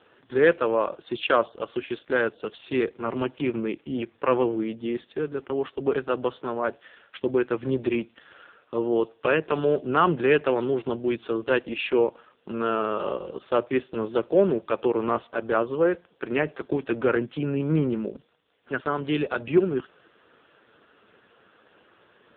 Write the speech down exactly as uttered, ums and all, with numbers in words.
Для этого сейчас осуществляются все нормативные и правовые действия для того, чтобы это обосновать, чтобы это внедрить. Вот. Поэтому нам для этого нужно будет создать еще, соответственно, закону, который нас обязывает принять какой-то гарантийный минимум. На самом деле объем их